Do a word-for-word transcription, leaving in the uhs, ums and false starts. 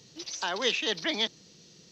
I wish he'd bring it.